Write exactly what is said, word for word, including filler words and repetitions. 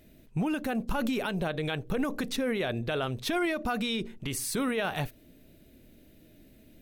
Mulakan pagi anda dengan penuh keceriaan dalam Ceria Pagi di Suria F M.